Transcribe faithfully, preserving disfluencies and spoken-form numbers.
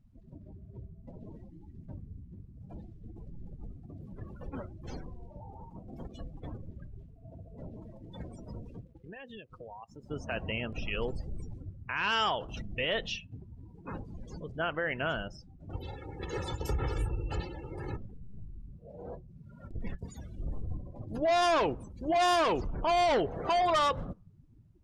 Imagine if Colossuses had damn shields. Ouch, bitch! Well, it's not very nice. Whoa! Whoa! Oh! Hold up!